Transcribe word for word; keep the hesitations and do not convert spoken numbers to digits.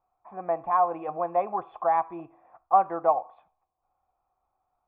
to the mentality of when they were scrappy underdogs.